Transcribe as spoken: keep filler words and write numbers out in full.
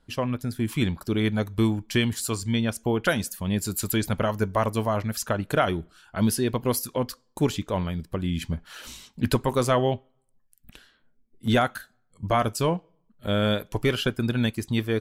na ten swój film, który jednak był czymś, co zmienia społeczeństwo, nie? Co, co jest naprawdę bardzo ważne w skali kraju, a my sobie po prostu od kursik online odpaliliśmy. I to pokazało, jak bardzo e, po pierwsze ten rynek jest